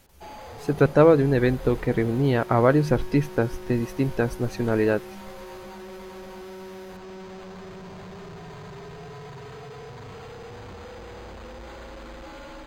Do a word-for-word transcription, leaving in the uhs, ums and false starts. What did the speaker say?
Se trataba de un evento que reunía a varios artistas de distintas nacionalidades.